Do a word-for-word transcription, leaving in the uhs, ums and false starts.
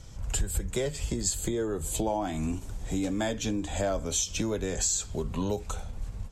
To forget his fear of flying, he imagined how the stewardess would look.